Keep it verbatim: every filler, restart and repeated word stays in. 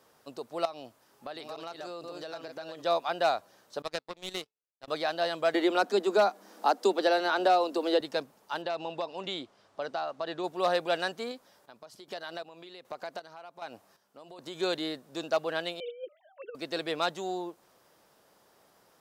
untuk pulang balik ke Melaka untuk menjalankan tanggungjawab anda sebagai pemilih. Dan bagi anda yang berada di Melaka juga, atur perjalanan anda untuk menjadikan anda membuang undi pada pada dua puluh hari bulan nanti, dan pastikan anda memilih Pakatan Harapan nombor tiga di Dun Tabun Haning ini. Kita lebih maju